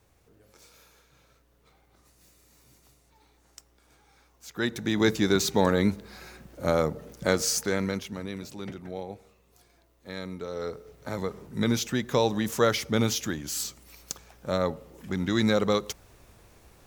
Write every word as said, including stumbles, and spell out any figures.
It's great to be with you this morning. Uh, as Stan mentioned, my name is Lyndon Wall, and uh, I have a ministry called Refresh Ministries. Uh, we've been doing that about